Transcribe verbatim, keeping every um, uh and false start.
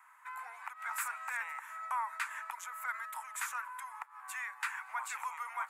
de personne d'aide, hein. Donc je fais mes trucs seul, tout. Yeah. Moitié rebeu, moitié